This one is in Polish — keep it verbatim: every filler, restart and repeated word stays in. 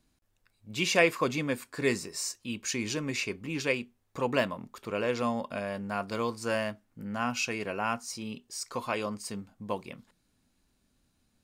Dzisiaj wchodzimy w kryzys i przyjrzymy się bliżej problemom, które leżą na drodze naszej relacji z kochającym Bogiem.